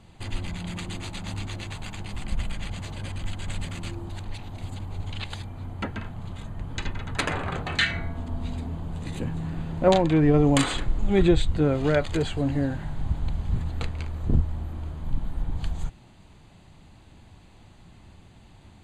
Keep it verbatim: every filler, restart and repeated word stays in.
Okay, I won't do the other ones. Let me just uh, wrap this one here.